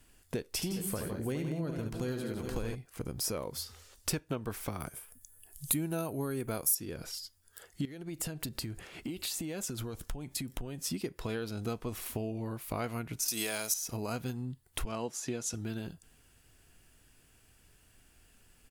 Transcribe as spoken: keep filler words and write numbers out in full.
that teams fight way more than players are going to play for themselves. Tip number five. Do not worry about C S. You're going to be tempted to. Each C S is worth zero point two points. You get players end up with four, five hundred C S, eleven, twelve C S a minute.